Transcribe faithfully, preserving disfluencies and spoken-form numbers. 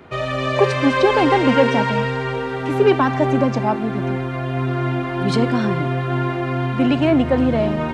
कुछ पूछती हूँ तो एकदम बिगड़ जाते हैं, किसी भी बात का सीधा जवाब नहीं देते। विजय कहाँ है? दिल्ली के लिए निकल ही रहे हैं।